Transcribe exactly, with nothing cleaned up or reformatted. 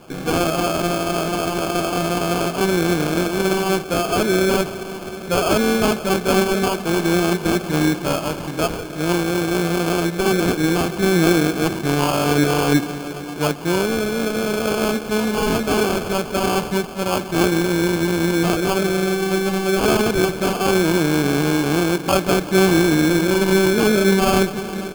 كأنك كأنك بين قلوبكم فأصبحتم بنعمته إخوانا وكنتم على شفا حفرة من النار فأنقذكم منها